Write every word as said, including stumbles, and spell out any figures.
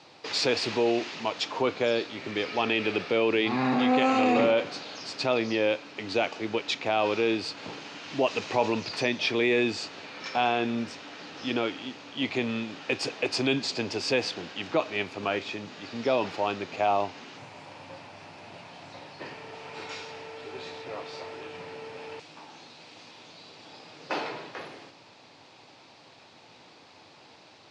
accessible, much quicker. You can be at one end of the building, you get an alert, it's telling you exactly which cow it is, what the problem potentially is, and you know, you, you can, it's, it's an instant assessment. You've got the information, you can go and find the cow.